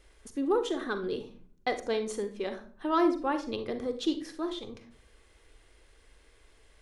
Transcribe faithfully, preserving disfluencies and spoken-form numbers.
"Must be Roger Hamley," exclaimed Cynthia, her eyes brightening and her cheeks flushing.